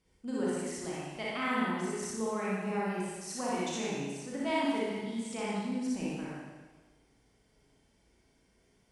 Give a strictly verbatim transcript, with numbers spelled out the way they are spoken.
Lewis explained that Anna was exploring various sweater trades for the benefit of the East End newspaper.